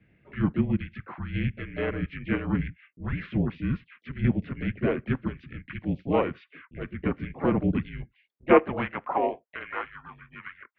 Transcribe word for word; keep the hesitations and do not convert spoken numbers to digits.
of your ability to create and manage and generate resources to be able to make that difference in people's lives. And I think that's incredible that you got the wake-up call and now you're really living it.